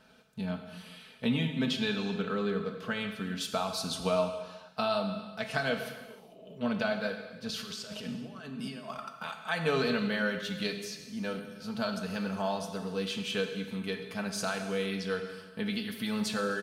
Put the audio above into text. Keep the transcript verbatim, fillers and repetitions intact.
Yeah. And you mentioned it a little bit earlier, but praying for your spouse as well. Um, I kind of want to dive that just for a second. One, you know, I, I know in a marriage you get, you know, sometimes the hem and haws of the relationship, you can get kind of sideways or maybe get your feelings hurt.